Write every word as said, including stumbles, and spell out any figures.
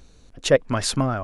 I checked my smile.